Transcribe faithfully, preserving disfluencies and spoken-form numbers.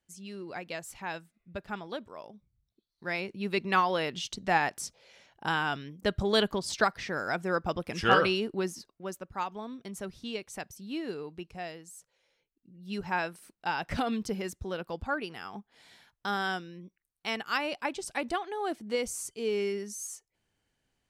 You, I guess, have become a liberal, right? You've acknowledged that um, the political structure of the Republican sure. Party was was the problem. And so he accepts you because you have uh, come to his political party now. Um, and I, I just, I don't know if this is